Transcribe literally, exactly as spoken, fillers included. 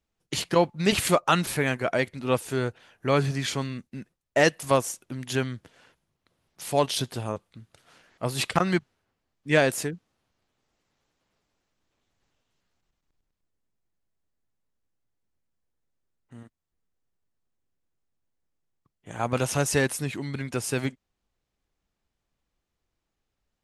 Ich glaube nicht für Anfänger geeignet oder für Leute, die schon n- etwas im Gym Fortschritte hatten. Also ich kann mir, ja, erzählen. Hm. Ja, aber das heißt ja jetzt nicht unbedingt, dass er wirklich,